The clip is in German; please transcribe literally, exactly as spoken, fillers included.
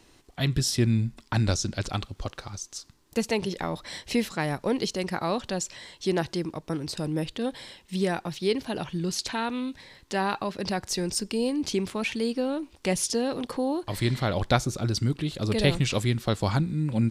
ein bisschen anders sind als andere Podcasts. Das denke ich auch. Viel freier. Und ich denke auch, dass je nachdem, ob man uns hören möchte, wir auf jeden Fall auch Lust haben, da auf Interaktion zu gehen, Themenvorschläge, Gäste und Co. Auf jeden Fall. Auch das ist alles möglich. Also genau. Technisch auf jeden Fall vorhanden und